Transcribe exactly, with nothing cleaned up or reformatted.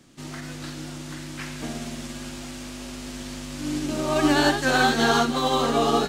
Donata namoro